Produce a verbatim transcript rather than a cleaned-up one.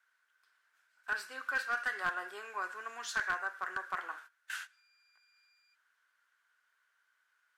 Es diu que es va tallar la llengua d'una mossegada per no parlar.